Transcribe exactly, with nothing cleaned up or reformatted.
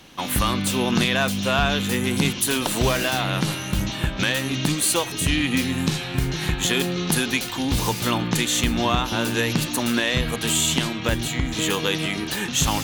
Enfin tourner la page et te voilà. Mais d'où sors-tu ? Je te découvre planté chez moi avec ton air de chien battu. J'aurais dû changer.